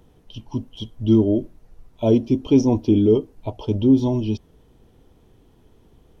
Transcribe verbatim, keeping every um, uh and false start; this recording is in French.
qui coûte d'euros, a été présenté le après deux ans de gestation.